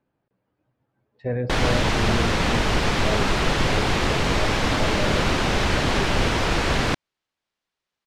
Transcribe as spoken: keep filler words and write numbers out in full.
Teresa